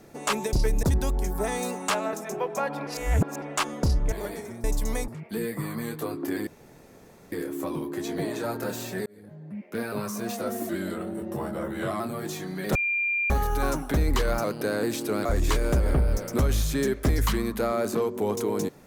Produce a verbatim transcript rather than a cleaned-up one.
Independente do que vem, ela se poupa de mim. Liguei, me tontei, falou que de mim já tá cheio. Plena sexta-feira, depois da meia-noite e meia. Tempo em guerra até estranho, yeah. Noite tipo infinitas oportunidades.